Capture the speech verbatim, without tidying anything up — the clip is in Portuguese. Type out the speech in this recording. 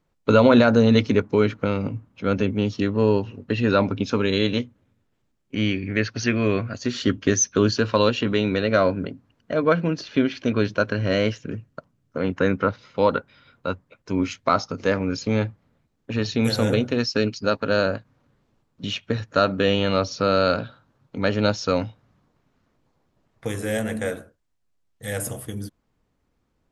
Vou dar uma olhada nele aqui depois, quando tiver um tempinho aqui, eu vou vou pesquisar um pouquinho sobre ele e ver se consigo assistir, porque esse, pelo que você falou, eu achei bem, bem legal. Bem. É, eu gosto muito de filmes que tem coisa de extraterrestre, também tá indo pra fora da- do espaço da Terra, vamos dizer assim, né? Esses filmes são bem Aham. interessantes, dá pra despertar bem a nossa imaginação. Pois é, né, cara? É, são filmes.